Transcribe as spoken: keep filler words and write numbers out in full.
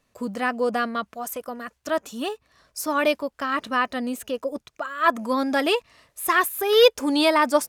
खुद्रा गोदाममा पसेको मात्र थिएँ, सडेको काठबाट निस्केको उत्पात गन्धले सासै थुनिएला जस्तो